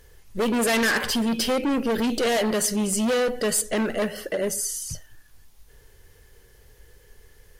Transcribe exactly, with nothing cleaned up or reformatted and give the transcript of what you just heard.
Wegen seiner Aktivitäten geriet er in das Visier des M F S.